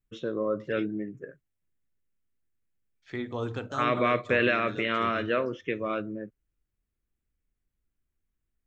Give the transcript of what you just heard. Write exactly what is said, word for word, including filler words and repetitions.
से बहुत जल्द ठीक। मिलते हैं। फिर कॉल करता हूँ, आप आप पहले चौबीस आप मतलब यहाँ आ चौबीस। जाओ, उसके बाद मैं